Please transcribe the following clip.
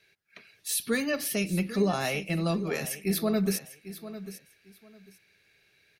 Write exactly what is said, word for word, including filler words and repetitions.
Spring of Saint Nikolai in Logoisk is one of the